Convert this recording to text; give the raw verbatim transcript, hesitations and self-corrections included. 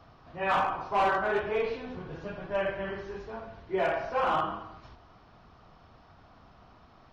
Now, as far as medications with the sympathetic nervous system, you have some